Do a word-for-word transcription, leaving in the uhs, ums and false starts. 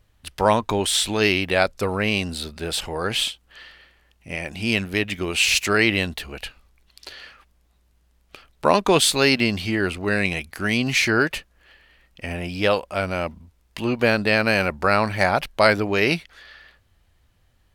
Bronco Slade at the reins of this horse, and he and Vidge goes straight into it. Bronco Slade in here is wearing a green shirt and a yellow and a blue bandana and a brown hat. By the way,